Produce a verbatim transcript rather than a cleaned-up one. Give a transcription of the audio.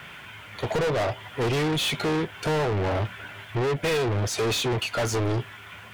ところがエリウシクトーンはムーペイの制止も聞かずに